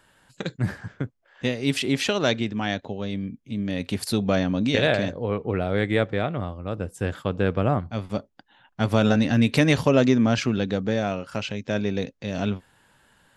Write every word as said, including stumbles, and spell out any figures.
אי אפשר להגיד מה היה קורה אם קפצו היה מגיע. תראה, אולי הוא יגיע בינואר, לא יודע, צריך עוד בלם. אבל אני כן יכול להגיד משהו לגבי הערכה שהייתה לי על